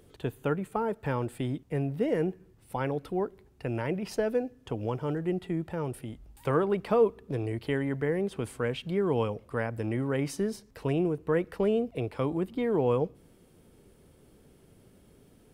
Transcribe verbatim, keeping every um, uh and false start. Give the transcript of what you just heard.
to thirty-five pound-feet, and then final torque to ninety-seven to one hundred two pound-feet. Thoroughly coat the new carrier bearings with fresh gear oil. Grab the new races, clean with brake clean, and coat with gear oil.